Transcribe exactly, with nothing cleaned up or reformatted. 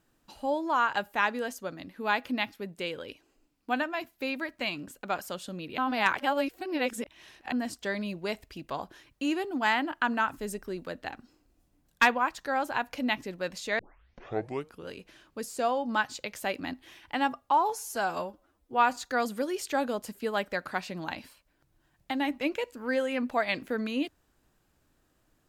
A whole lot of fabulous women who I connect with daily. One of my favorite things about social media and this journey with people, even when I'm not physically with them. I watch girls I've connected with share publicly with so much excitement, and I've also watched girls really struggle to feel like they're crushing life. And I think it's really important for me